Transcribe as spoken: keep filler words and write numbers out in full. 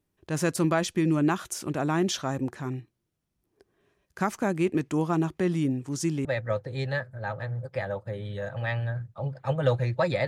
dass er zum Beispiel nur nachts und allein schreiben kann. Kafka geht mit Dora nach Berlin, wo sie lebt.